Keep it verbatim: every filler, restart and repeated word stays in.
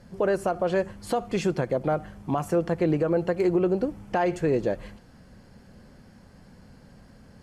পরে চারপাশে soft tissue থাকে, আপনার মাসেল থাকে, লিগামেন্ট থাকে, এগুলো কিন্তু টাইট হয়ে যায়।